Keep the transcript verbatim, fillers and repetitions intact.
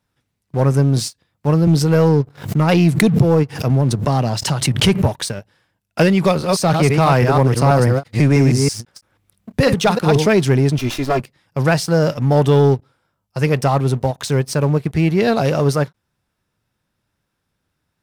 One of them's one of them's a little naive good boy, and one's a badass tattooed kickboxer. And then you've got Saki Akai, the one retiring, who is a bit of a jack of all trades, really, isn't she? She's like a wrestler, a model. I think her dad was a boxer, it said on Wikipedia. Like, I was like,